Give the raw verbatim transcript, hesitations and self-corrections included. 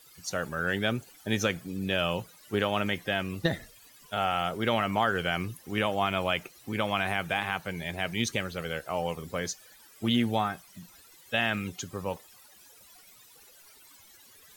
and start murdering them. And he's like, no, we don't want to make them, uh, we don't want to martyr them. We don't want to like, we don't want to have that happen and have news cameras over there all over the place. We want them to provoke